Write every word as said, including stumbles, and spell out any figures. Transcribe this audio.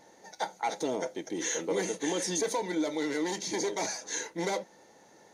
Attends, Pépé, c'est formule là, moi, oui, c'est pas.